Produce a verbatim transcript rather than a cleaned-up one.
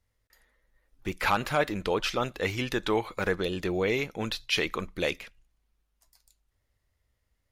Bekanntheit in Deutschland erhielt er durch "Rebelde Way" und "Jake und Blake".